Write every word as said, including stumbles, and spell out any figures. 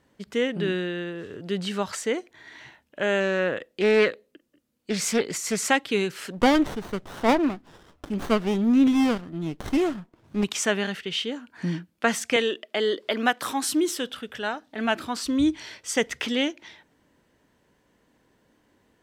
de, de divorcer. Euh, et et c'est, c'est ça qui est dingue, c'est cette femme qui ne savait ni lire ni écrire, mais qui savait réfléchir, mmh. parce qu'elle elle, elle m'a transmis ce truc-là, elle m'a transmis cette clé